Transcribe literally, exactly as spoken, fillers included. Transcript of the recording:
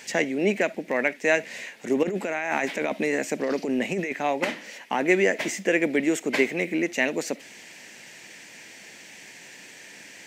अच्छा यूनिक आपको प्रोडक्ट से आज रूबरू कराया। आज तक आपने ऐसे प्रोडक्ट को नहीं देखा होगा। आगे भी इसी तरह के वीडियोस को देखने के लिए चैनल को सब